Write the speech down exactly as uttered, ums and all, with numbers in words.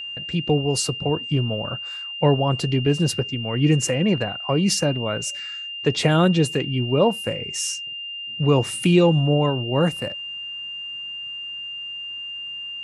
people will support you more or want to do business with you more. You didn't say any of that. All you said was the challenges that you will face will feel more worth it.